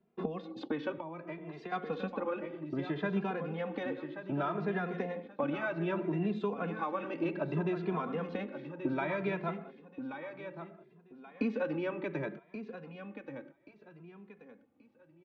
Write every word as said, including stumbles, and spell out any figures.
force special power act, जिसे आप सशस्त्र बल विशेषाधिकार अधिनियम के नाम से जानते हैं, और यह अधिनियम उन्नीस सौ अंठावन में एक अध्यादेश के माध्यम से लाया गया था लाया गया था इस अधिनियम के तहत इस अधिनियम के तहत इस अधिनियम के तहत इस अधिनियम